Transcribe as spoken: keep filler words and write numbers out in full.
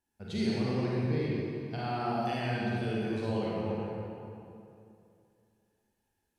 Uh, gee, I wonder what it could be. Uh, and uh, it was all about the book.